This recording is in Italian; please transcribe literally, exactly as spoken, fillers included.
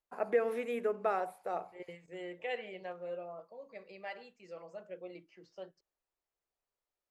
Abbiamo finito, basta. Sì, sì, carina però. Comunque i mariti sono sempre quelli più saggi.